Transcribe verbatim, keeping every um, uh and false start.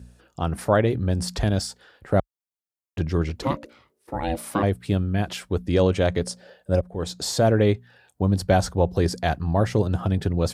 On Friday, men's tennis traveled to Georgia Tech for a five p.m. match with the Yellow Jackets. And then, of course, Saturday, women's basketball plays at Marshall in Huntington, West